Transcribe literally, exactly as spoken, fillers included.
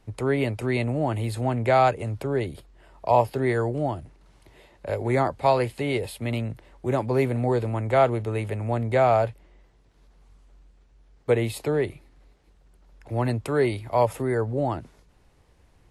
and three and three in one. He's one God in three. All three are one. Uh, we aren't polytheists, meaning we don't believe in more than one God. We believe in one God, but He's three. One and three. All three are one.